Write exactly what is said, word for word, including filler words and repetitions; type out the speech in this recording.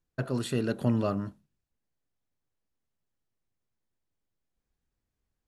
Alakalı şeyler konular mı?